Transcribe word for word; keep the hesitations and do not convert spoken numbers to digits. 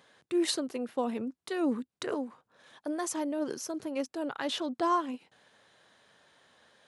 Do something for him, do, do. Unless I know that something is done, I shall die.